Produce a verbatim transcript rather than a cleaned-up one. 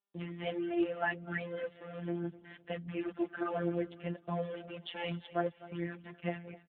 And they feel like mindless moons, that beautiful color which can only be changed by fear to carry.